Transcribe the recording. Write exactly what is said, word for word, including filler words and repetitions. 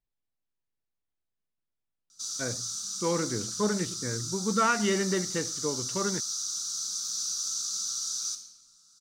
Evet. Doğru diyorsun. Torun istiyoruz. Bu, bu da yerinde bir tespit oldu. Torun